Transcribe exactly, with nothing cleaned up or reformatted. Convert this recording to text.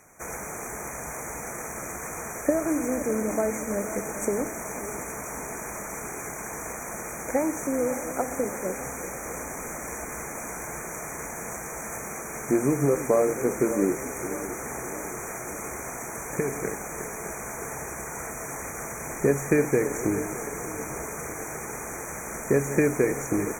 Hören Sie den Geräuschmelder zu? Thank you, attention. Wir suchen das Magische für Sie. Perfekt. Jetzt perfekt. Jetzt perfekt.